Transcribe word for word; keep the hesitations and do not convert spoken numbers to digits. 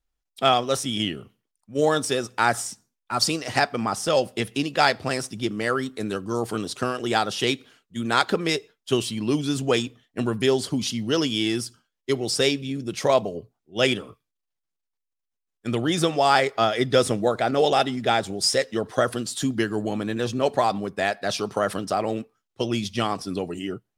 Uh, let's see here. Warren says, I, I've seen it happen myself. If any guy plans to get married and their girlfriend is currently out of shape, do not commit till she loses weight and reveals who she really is. It will save you the trouble later. And the reason why uh, it doesn't work, I know a lot of you guys will set your preference to bigger women, and there's no problem with that. That's your preference. I don't police Johnsons over here.